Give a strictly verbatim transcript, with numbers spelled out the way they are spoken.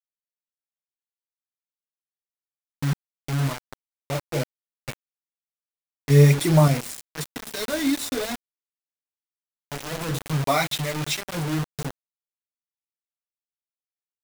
É, que mais? Era isso, né? A joga de combate, né? Não tinha